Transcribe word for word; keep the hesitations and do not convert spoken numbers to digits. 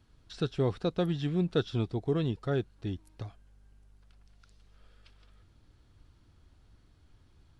私たちは再び自分たちのところに帰っていった。